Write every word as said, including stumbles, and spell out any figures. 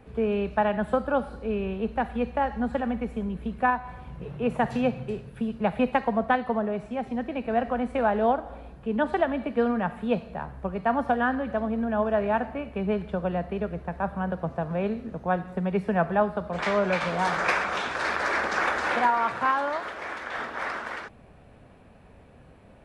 Este, para nosotros eh, esta fiesta no solamente significa esa fiesta, eh, la fiesta como tal, como lo decía, sino tiene que ver con ese valor que no solamente quedó en una fiesta, porque estamos hablando y estamos viendo una obra de arte que es del chocolatero que está acá, Fernando Costabel, lo cual se merece un aplauso por todo lo que ha trabajado.